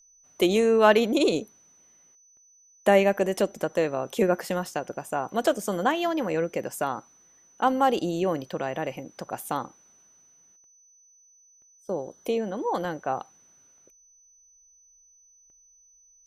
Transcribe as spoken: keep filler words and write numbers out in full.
っていう割に、大学でちょっと例えば休学しましたとかさ、まあちょっとその内容にもよるけどさ、あんまりいいように捉えられへんとかさ、そうっていうのもなんか、